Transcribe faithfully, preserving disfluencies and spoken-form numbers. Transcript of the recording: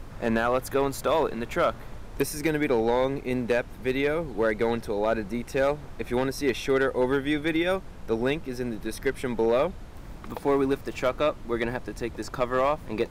And now let's go install it in the truck. This is going to be the long, in-depth video where I go into a lot of detail. If you want to see a shorter overview video, the link is in the description below. Before we lift the truck up, we're going to have to take this cover off and get